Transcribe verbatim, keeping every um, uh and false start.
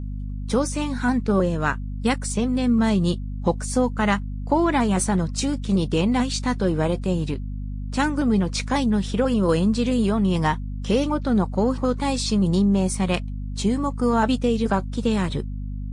朝鮮半島へは約せんねんまえに北宋から高麗朝の中期に伝来したと言われている。チャングムの誓いのヒロインを演じるイ・ヨンエが警護との広報大使に任命され注目を浴びている楽器である。